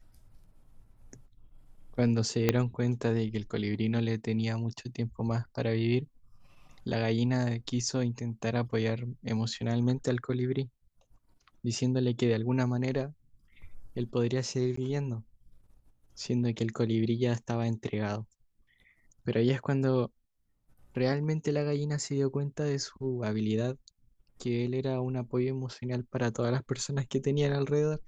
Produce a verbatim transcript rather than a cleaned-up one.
Cuando se dieron cuenta de que el colibrí no le tenía mucho tiempo más para vivir, la gallina quiso intentar apoyar emocionalmente al colibrí, diciéndole que de alguna manera él podría seguir viviendo, siendo que el colibrí ya estaba entregado. Pero ahí es cuando realmente la gallina se dio cuenta de su habilidad, que él era un apoyo emocional para todas las personas que tenían alrededor.